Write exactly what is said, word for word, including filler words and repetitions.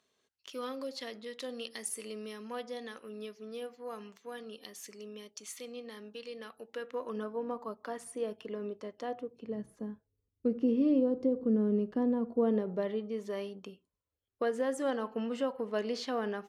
Kiwango cha joto ni asilimia moja na unyevunyevu wa mvua ni asilimia tisini na mbili na upepo unavuma kwa kasi ya kilomita tatu kila saa. Wiki hii yote kunaonekana kuwa na baridi zaidi. Wazazi wanakumbushwa kuvalisha wanafunzi